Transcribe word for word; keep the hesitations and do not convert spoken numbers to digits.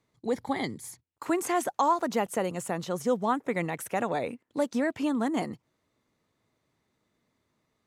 with Quince. Quince has all the jet-setting essentials you'll want for your next getaway, like European linen,